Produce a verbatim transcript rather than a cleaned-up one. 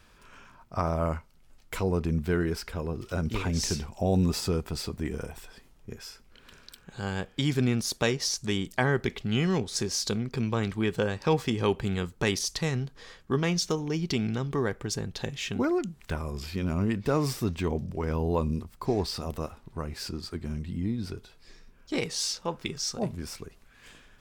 are coloured in various colours and yes. painted on the surface of the Earth. Yes. Uh, even in space, the Arabic numeral system, combined with a healthy helping of base ten, remains the leading number representation. Well, it does, you know, it does the job well, and of course other races are going to use it. Yes, obviously. Obviously.